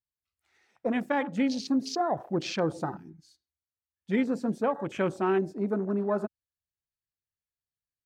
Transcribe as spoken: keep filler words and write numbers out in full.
And in fact, Jesus himself would show signs. Jesus himself would show signs even when he wasn't